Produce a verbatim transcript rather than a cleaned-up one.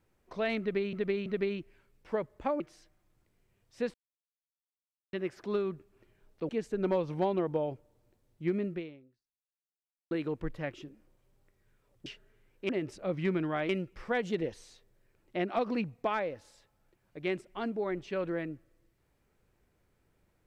claim to be to be to be proponents system and exclude the weakest and the most vulnerable human beings legal protection. Incidents of human rights in prejudice and ugly bias against unborn children